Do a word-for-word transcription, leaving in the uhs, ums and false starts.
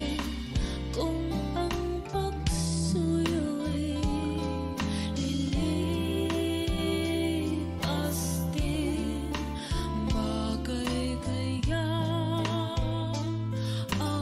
kung ang pagsuyo'y lilipas din. Bagay kaya